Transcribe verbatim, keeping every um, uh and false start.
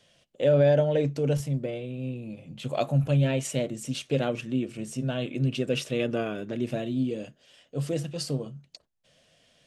Eu era um leitor assim, bem de acompanhar as séries, e esperar os livros, e, na, e no dia da estreia da, da livraria, eu fui essa pessoa.